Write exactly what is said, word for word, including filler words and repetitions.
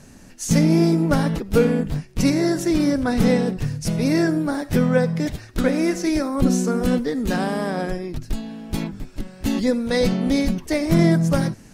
Sing like a bird, dizzy in my head, spin like a record, crazy on a Sunday night. You make me dance like